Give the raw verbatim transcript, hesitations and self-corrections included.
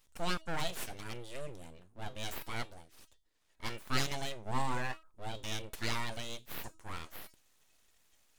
cooperation and union will be established, and finally war will be entirely suppressed.